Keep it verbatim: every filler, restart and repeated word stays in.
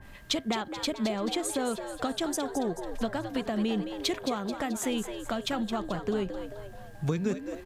Chất đạm, chất béo, chất xơ có trong rau củ và các vitamin, chất khoáng, canxi có trong hoa quả tươi. Với người